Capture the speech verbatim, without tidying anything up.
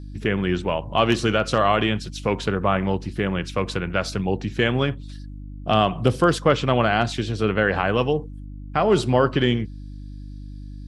multifamily as well. Obviously, that's our audience. It's folks that are buying multifamily. It's folks that invest in multifamily. Um, the first question I want to ask you is just at a very high level. How is marketing